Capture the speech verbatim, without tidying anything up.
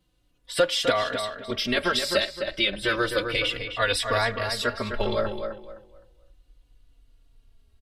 Such stars, which never set at the observer's location, are described as circumpolar.